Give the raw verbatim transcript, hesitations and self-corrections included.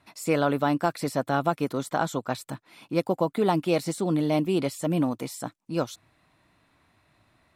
Siellä oli vain kaksisataa vakituista asukasta, ja koko kylän kiersi suunnilleen viidessä minuutissa, jos...